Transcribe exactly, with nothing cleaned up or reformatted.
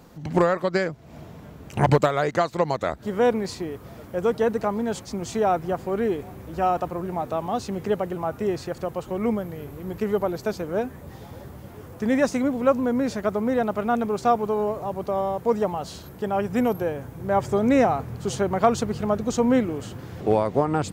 που προέρχονται από τα λαϊκά στρώματα. Η κυβέρνηση εδώ και έντεκα μήνες στην ουσία διαφορεί για τα προβλήματά μας, οι μικροί επαγγελματίες, οι αυτοαπασχολούμενοι, οι μικροί βιοπαλαιστές ΕΒΕ. Την ίδια στιγμή που βλέπουμε εμείς εκατομμύρια να περνάνε μπροστά από, το, από τα πόδια μας και να δίνονται με αυθονία στους μεγάλους επιχειρηματικούς ομίλους. Ο αγώνας